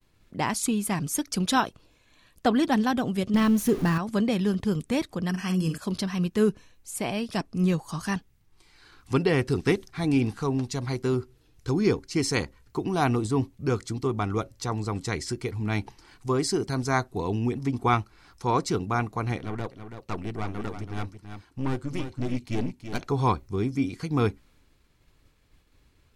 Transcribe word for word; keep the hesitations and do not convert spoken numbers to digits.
đã suy giảm sức chống chọi. Tổng Liên đoàn Lao động Việt Nam dự báo vấn đề lương thưởng Tết của năm hai không hai tư sẽ gặp nhiều khó khăn. Vấn đề thưởng Tết hai không hai tư, thấu hiểu, chia sẻ cũng là nội dung được chúng tôi bàn luận trong dòng chảy sự kiện hôm nay với sự tham gia của ông Nguyễn Vinh Quang, Phó trưởng Ban Quan hệ Lao động, Tổng Liên đoàn Lao động Việt Nam. Mời quý vị nêu ý kiến, đặt câu hỏi với vị khách mời.